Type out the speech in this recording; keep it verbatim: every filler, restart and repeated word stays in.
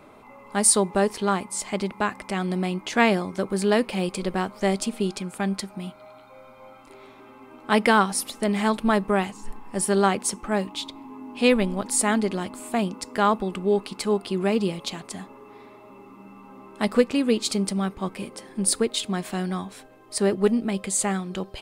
I saw both lights headed back down the main trail that was located about thirty feet in front of me. I gasped, then held my breath as the lights approached, hearing what sounded like faint, garbled walkie-talkie radio chatter. I quickly reached into my pocket and switched my phone off so it wouldn't make a sound or ping.